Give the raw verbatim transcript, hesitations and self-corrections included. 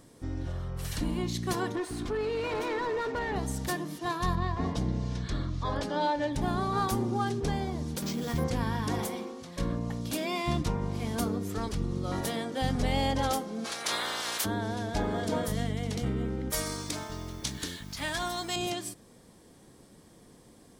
Fish gotta swim and birds gotta fly. I gotta love one man till I die. I can't help from loving that man of mine. Tell me